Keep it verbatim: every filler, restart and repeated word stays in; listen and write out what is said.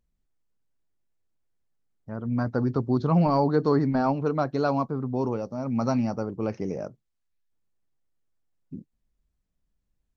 यार मैं तभी तो पूछ रहा हूँ, आओगे तो ही मैं आऊँ, फिर मैं अकेला वहां पे फिर बोर हो जाता हूँ यार, मजा नहीं आता बिल्कुल अकेले यार।